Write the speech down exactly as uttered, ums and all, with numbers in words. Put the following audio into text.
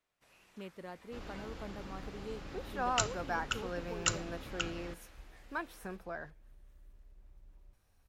We should all go back to living in the trees. Much simpler.